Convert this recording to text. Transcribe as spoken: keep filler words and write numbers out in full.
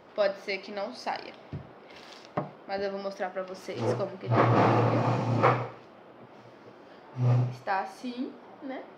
pode ser que não saia. Mas eu vou mostrar pra vocês como que ele fica. Está assim, né?